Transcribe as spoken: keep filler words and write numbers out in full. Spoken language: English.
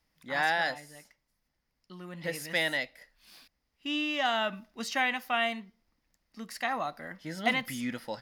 Yes. Oscar Isaac. Llewyn Davis. Hispanic. He um, was trying to find Luke Skywalker. He has the most beautiful